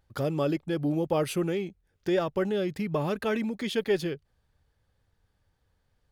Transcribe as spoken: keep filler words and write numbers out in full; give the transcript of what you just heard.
મકાન માલિકને બૂમો પાડશો નહીં. તે આપણને અહીંથી બહાર કાઢી મૂકી શકે છે.